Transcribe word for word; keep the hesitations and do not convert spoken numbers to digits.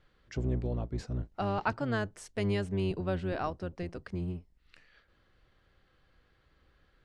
čo v nej bolo napísané. Uh, ako nad peniazmi uvažuje autor tejto knihy?